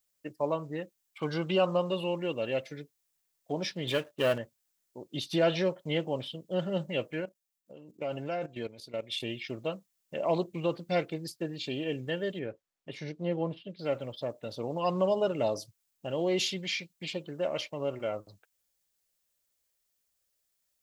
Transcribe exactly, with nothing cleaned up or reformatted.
falan diye çocuğu bir yandan da zorluyorlar. Ya çocuk konuşmayacak yani. O ihtiyacı yok. Niye konuşsun? Ih ih yapıyor. E, Yani ver diyor mesela bir şeyi şuradan. E, alıp uzatıp herkes istediği şeyi eline veriyor. E çocuk niye konuşsun ki zaten o saatten sonra? Onu anlamaları lazım. Yani o eşiği bir, şek- bir şekilde aşmaları lazım.